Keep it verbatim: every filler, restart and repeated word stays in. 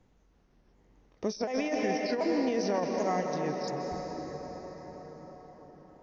Посоветуй, в чем мне завтра одеться.